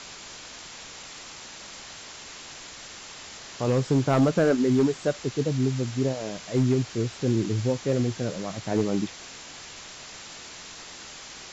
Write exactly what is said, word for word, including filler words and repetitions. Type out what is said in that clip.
خلاص، انت عامة من يوم السبت كده بنسبة كبيرة أي يوم في وسط الأسبوع كده أنا ممكن أبقى معاك عادي، ما عنديش